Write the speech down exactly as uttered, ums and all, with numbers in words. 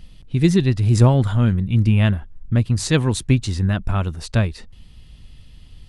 He visited his old home in Indiana, making several speeches in that part of the state.